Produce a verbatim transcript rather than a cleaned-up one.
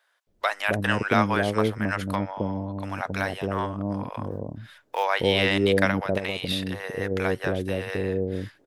Bañarte en un Bañarte en lago un es lago más o es más o menos menos como, como como, la como la playa, playa, ¿no? ¿no? O, O, o allí o allí en en Nicaragua Nicaragua tenéis tenéis eh, eh, playas playas de, de,